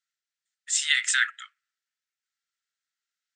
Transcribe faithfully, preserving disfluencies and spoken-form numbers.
Sí, exacto.